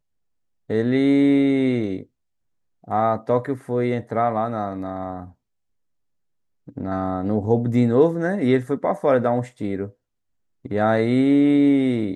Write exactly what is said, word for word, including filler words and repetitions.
Ele. A Tóquio foi entrar lá na, na, na- no roubo de novo, né? E ele foi pra fora dar uns tiros. E aí